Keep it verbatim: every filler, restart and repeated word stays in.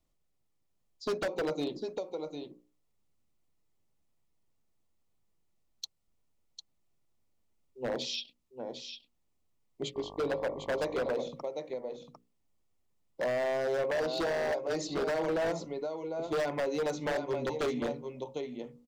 ستة وثلاثين ستة وثلاثين ماشي ماشي، مش مشكلة خالص، مش بعدك يا باشا، بعدك يا باشا. آه يا باشا، اسم دولة اسم دولة فيها مدينة اسمها البندقية. البندقية